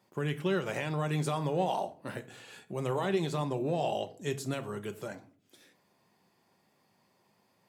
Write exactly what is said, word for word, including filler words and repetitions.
Pretty clear. The handwriting's on the wall, right? When the writing is on the wall, it's never a good thing.